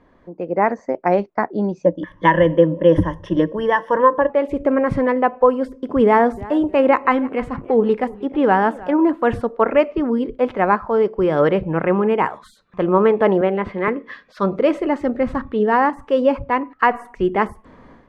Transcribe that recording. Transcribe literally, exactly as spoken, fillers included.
integrarse a esta iniciativa. La red de empresas Chile Cuida forma parte del Sistema Nacional de Apoyos y Cuidados e integra a empresas públicas y privadas en un esfuerzo por retribuir el trabajo de cuidadores no remunerados. Hasta el momento, a nivel nacional, son trece las empresas privadas que ya están adscritas